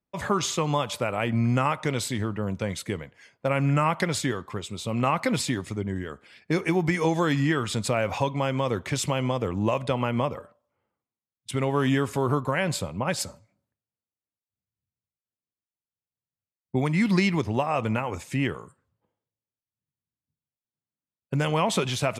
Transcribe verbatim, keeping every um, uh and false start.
love her so much that I'm not going to see her during Thanksgiving, that I'm not going to see her at Christmas. I'm not going to see her for the new year. It, it will be over a year since I have hugged my mother, kissed my mother, loved on my mother. It's been over a year for her grandson, my son. But when you lead with love and not with fear, and then we also just have